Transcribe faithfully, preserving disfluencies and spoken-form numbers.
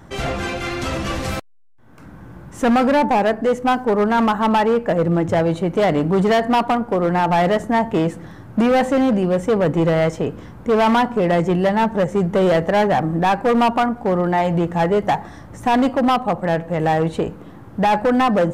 સમગ્ર ભારત દેશમાં કોરોના મહામારીએ કહેર મચાવ્યો છે, ત્યારે ગુજરાતમાં પણ કોરોના વાયરસના કેસ દિવસે ને દિવસે વધી રહ્યા છે। તેવામાં ખેડા જિલ્લાના પ્રસિદ્ધ યાત્રાધામ ડાકોરમાં પણ કોરોનાએ દેખા દેતા સ્થાનિકોમાં ફફડાટ ફેલાયો છે। ડાકોરના